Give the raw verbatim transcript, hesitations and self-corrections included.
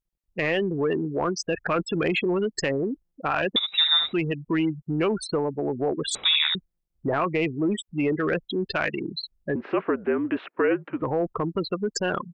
And when once that consummation was attained, I, who had breathed no syllable of what was said, now gave loose to the interesting tidings, and suffered them to spread through the whole compass of the town.